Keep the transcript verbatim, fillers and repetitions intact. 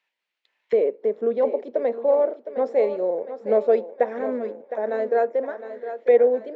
te, te fluya un poquito mejor, no sé, digo, no soy tan, tan adentrada al tema, pero últimamente